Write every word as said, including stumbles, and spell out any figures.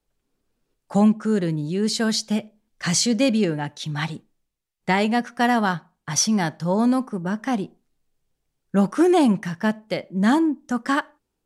コンクールに優勝して歌手デビューが決まり、大学からは足が遠のくばかり。ろくねんかかってなんとか